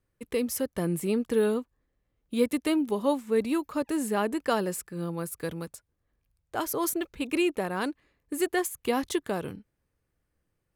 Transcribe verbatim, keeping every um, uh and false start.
تٔمۍ سۄ تنظیم ترٛٲو ییٚتہ تٔمۍ وُہو ؤریو کھۄتہٕ زیٛادٕ کالس کٲم ٲس کٔرمٕژ۔ تس اوس نہٕ فکری تران ز تس کیٛاہ چھ کرُن۔